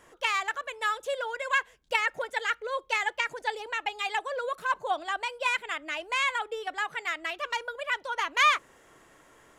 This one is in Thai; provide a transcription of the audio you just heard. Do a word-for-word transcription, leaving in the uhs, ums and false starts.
แกแล้วก็เป็นน้องที่รู้ด้วยว่าแกควรจะรักลูกแกแล้วแกควรจะเลี้ยงมาเป็นไงเราก็รู้ว่าครอบครัวของเราแม่งแย่ขนาดไหนแม่เราดีกับเราขนาดไหนทำไมมึงไม่ทำตัวแบบแม่